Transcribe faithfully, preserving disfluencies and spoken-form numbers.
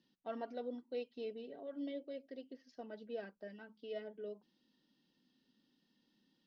और मतलब उनको एक ये भी, और मेरे को एक तरीके से समझ भी आता है ना कि यार लोग